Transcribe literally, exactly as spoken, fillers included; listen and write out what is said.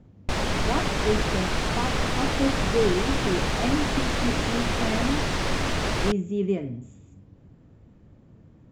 What is the fastest way to N P C E camp? Resilience.